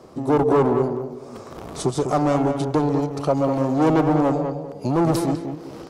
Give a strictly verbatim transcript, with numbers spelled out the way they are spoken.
góorgóorlu su si amee lu ci dëng it xamal ne yéene bi moom mu ngi fi